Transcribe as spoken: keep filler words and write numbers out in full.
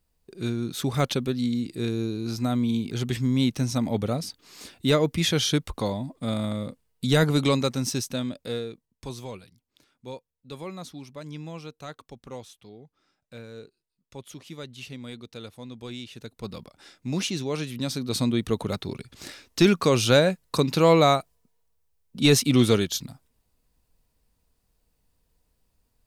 y, słuchacze byli y, z nami, żebyśmy mieli ten sam obraz. Ja opiszę szybko, y, jak wygląda ten system y, pozwoleń. Bo dowolna służba nie może tak po prostu y, podsłuchiwać dzisiaj mojego telefonu, bo jej się tak podoba. Musi złożyć wniosek do sądu i prokuratury. Tylko że kontrola jest iluzoryczna.